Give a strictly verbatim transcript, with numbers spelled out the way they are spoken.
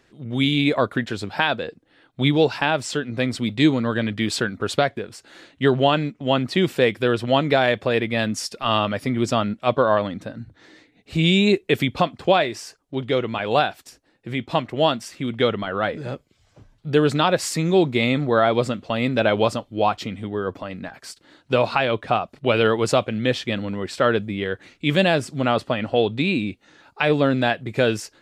we are creatures of habit. We will have certain things we do when we're going to do certain perspectives. Your one, one, two fake. There was one guy I played against. Um, I think he was on Upper Arlington. He, if he pumped twice, would go to my left. If he pumped once, he would go to my right. Yep. There was not a single game where I wasn't playing that I wasn't watching who we were playing next. The Ohio Cup, whether it was up in Michigan when we started the year, even as when I was playing Hole D, I learned that because